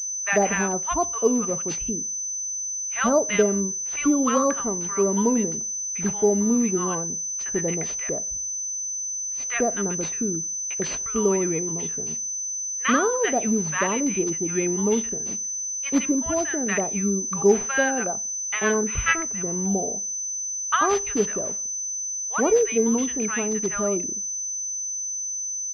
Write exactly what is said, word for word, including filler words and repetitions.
that have popped over for tea. Help them feel welcome for a moment before moving on to the next step. Step number two, explore your emotions. Now that you've validated your emotions, it's important that you go further and unpack them more. Ask yourself, what is the emotion trying to tell you?